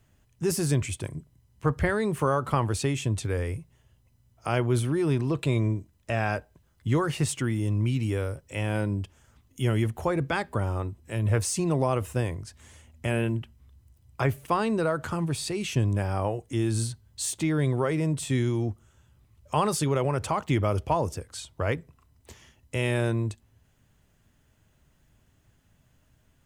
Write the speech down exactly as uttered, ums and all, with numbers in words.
This is interesting. Preparing for our conversation today, I was really looking at your history in media, and you know, you have quite a background and have seen a lot of things. And I find that our conversation now is steering right into, honestly, what I want to talk to you about is politics, right? And